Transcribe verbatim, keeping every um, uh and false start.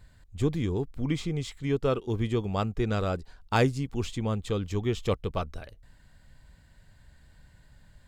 যদিও পুলিশি নিষ্ক্রিয়তার অভিযোগ মানতে নারাজ আইজি পশ্চিমাঞ্চল যোগেশ চট্টোপাধ্যায়